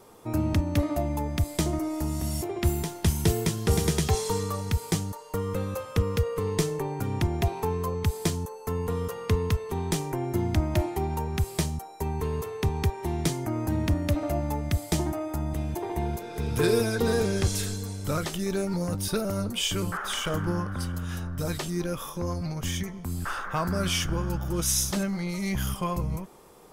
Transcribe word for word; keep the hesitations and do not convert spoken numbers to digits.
دلت درگیر ماتم شد، شبات درگیر خاموشی، همش با غصه میخواب.